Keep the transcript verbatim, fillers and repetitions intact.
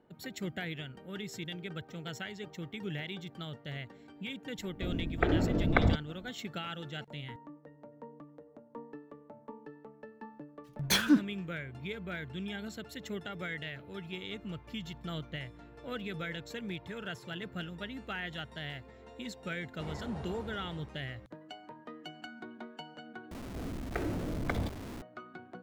सबसे छोटा हिरन और इस हिरन के बच्चों का साइज एक छोटी गुलहरी जितना होता है। ये इतने छोटे होने की वजह से जंगली जानवरों का शिकार हो जाते हैं। हमिंग बर्ड, ये बर्ड दुनिया का सबसे छोटा बर्ड है और ये एक मक्खी जितना होता है और ये बर्ड अक्सर मीठे और रस वाले फलों पर ही पाया जाता है। इस बर्ड का वजन दो ग्राम होता है।